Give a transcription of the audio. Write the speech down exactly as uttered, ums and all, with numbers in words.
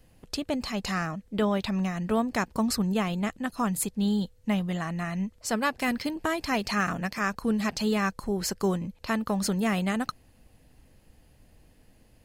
ที่เป็นไทยทาวน์โดยทำงานร่วมกับกองสุลใหญ่ณนครซิดนีย์ในเวลานั้นสำหรับการขึ้นป้ายไทยทาวน์นะคะคุณหัตถยาคูสกุลท่านกองสุลใหญ่ณนคร